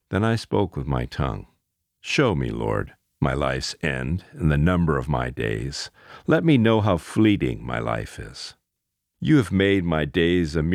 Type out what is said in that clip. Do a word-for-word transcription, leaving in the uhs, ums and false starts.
Then I spoke with my tongue. Show me, Lord, my life's end and the number of my days. Let me know how fleeting my life is. You have made my days a